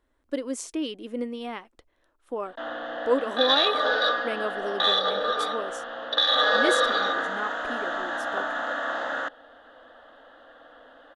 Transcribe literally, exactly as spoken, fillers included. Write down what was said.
but it was stayed even in the act, for "Boat ahoy!" rang over the lagoon in Hook's voice, and this time it was not Peter who had spoken.